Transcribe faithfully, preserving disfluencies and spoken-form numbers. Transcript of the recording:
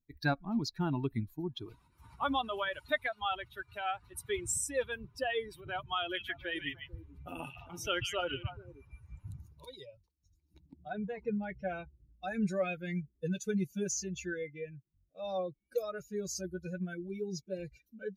picked up, I was kind of looking forward to it. I'm on the way to pick up my electric car. It's been seven days without my electric baby. Oh, I'm so excited. Oh yeah. I'm back in my car. I am driving in the twenty-first century again. Oh God, it feels so good to have my wheels back. My